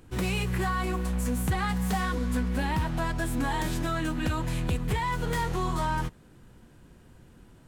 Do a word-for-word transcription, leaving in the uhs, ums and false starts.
Мій краю, цим серцем тебе безмежно люблю, і де б не була.